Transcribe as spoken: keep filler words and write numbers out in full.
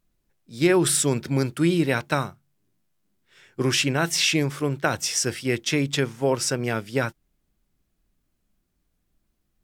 Eu sunt mântuirea ta. Rușinați și înfruntați să fie cei ce vor să-mi ia viața.